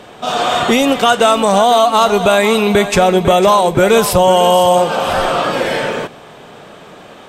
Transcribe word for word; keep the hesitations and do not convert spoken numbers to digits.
این قدم ها اربعین به کربلا برسان.